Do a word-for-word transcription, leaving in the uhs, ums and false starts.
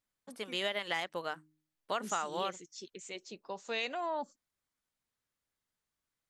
Justin Que- Bieber en la época. Por Sí, favor. ese, chi- ese chico fue, no.